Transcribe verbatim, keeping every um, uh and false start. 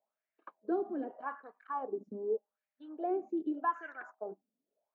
Dopo l'attacco a Cairns, gli inglesi invansero la Scozia.